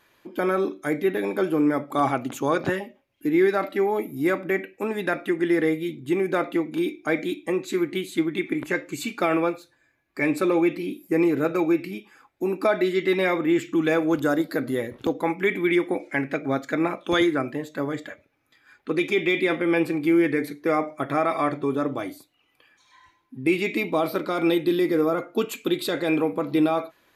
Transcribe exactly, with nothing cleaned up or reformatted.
Channel I T technical zone में आपका हार्दिक स्वागत है। प्रिय विद्यार्थियों, ये अपडेट उन विद्यार्थियों के लिए रहेगी जिन विद्यार्थियों की I T N C we T C we T परीक्षा किसी कारणवश कैंसिल हो गई थी, यानी रद्द हो गई थी। उनका डी जी टी ने अब रीशेड्यूल है वो जारी कर दिया है। तो कंप्लीट वीडियो को एंड तक वॉच करना। तो आइए जानते हैं स्टेप बाय स्टेप। तो देखिए, डेट यहाँ पे मेंशन की हुई है, देख सकते हो आप, अठारह आठ दो हज़ार बाईस। डी जी टी भारत सरकार नई दिल्ली के द्वारा कुछ परीक्षा केंद्रों पर दिनांक